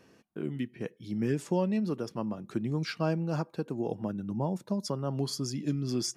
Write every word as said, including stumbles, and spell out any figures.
irgendwie per E-Mail vornehmen, sodass man mal ein Kündigungsschreiben gehabt hätte, wo auch mal eine Nummer auftaucht, sondern musste sie im System